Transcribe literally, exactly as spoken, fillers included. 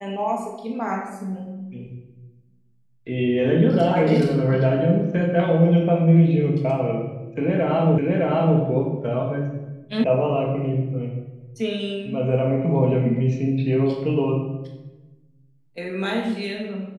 Nossa, que máximo. E era de usar ainda, na verdade eu não sei até onde eu tava dirigindo o carro. Eu acelerava um pouco e tal, mas Hum, tava lá comigo também. Mas Sim, era muito bom, já me sentia o piloto. eu imagino.